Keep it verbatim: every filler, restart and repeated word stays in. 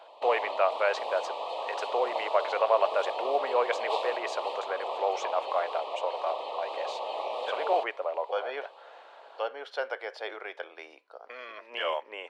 toiminta räiskintä, että se, että se toimii, vaikka se tavallaan täysin duumi oikeasti niin kuin pelissä, mutta silleen niin kuin close enough kinda sortaa aikeessa. Se on niin kuin huvittava elokuva. Toimii just, toimii just sen takia, että se ei yritä liikaa. Mm, niin, joo. Niin.